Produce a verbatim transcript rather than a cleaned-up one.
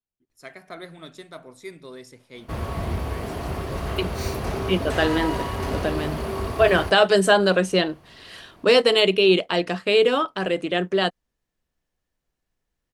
sacás tal vez un ochenta por ciento de ese hate. Sí, sí, totalmente, totalmente. Bueno, estaba pensando recién, voy a tener que ir al cajero a retirar plata.